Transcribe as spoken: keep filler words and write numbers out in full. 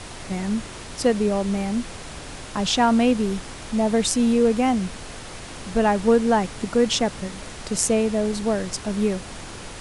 "Ma'am," said the old man, "I shall maybe never see you again, but I would like the Good Shepherd to say those words of you."